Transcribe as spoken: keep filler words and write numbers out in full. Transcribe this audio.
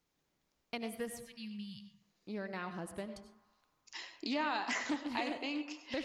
And is this when you meet your now husband? Yeah, I think